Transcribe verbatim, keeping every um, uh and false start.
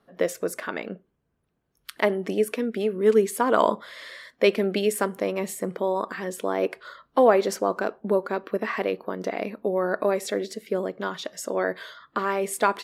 this was coming. And these can be really subtle. They can be something as simple as like, oh, I just woke up woke up with a headache one day, or oh, I started to feel like nauseous, or I stopped